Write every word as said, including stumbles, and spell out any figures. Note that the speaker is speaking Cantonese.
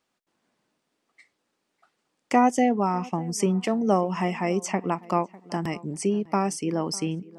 家姐話紅線中路係喺赤鱲角，但係唔知巴士路線